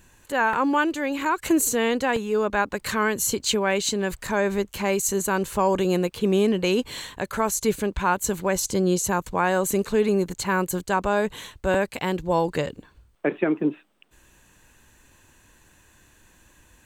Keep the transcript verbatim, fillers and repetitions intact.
I'm wondering, how concerned are you about the current situation of COVID cases unfolding in the community across different parts of Western New South Wales, including the towns of Dubbo, Bourke and Walgett? Actually, I'm concerned.